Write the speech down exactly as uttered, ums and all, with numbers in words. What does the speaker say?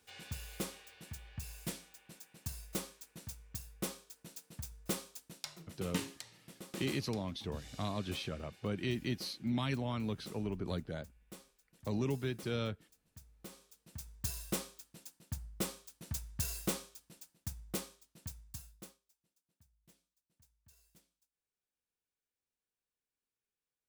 Uh, it, it's a long story. I'll just shut up. But it, it's my lawn looks a little bit like that. A little bit. Uh,